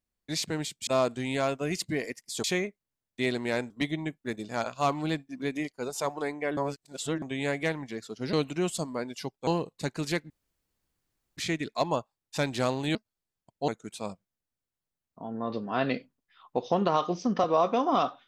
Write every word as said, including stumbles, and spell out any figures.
gelişmemiş bir şey. Daha dünyada hiçbir etkisi yok. Şey diyelim yani bir günlük bile değil. Ha, hamile bile değil kadın. Sen bunu engellemek için söylüyorsun. Dünyaya gelmeyecekse o çocuğu öldürüyorsan bence çok da o takılacak bir şey değil. Ama sen canlıyı o da kötü abi. Anladım. Hani o konuda haklısın tabii abi ama